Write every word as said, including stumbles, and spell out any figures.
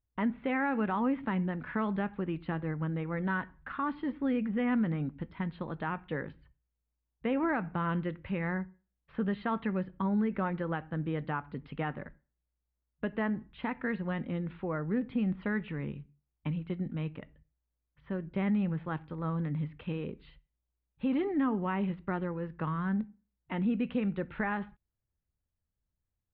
and Sarah would always find them curled up with each other when they were not cautiously examining potential adopters. They were a bonded pair, so the shelter was only going to let them be adopted together. But then Checkers went in for routine surgery, and he didn't make it. So Denny was left alone in his cage. He didn't know why his brother was gone, and he became depressed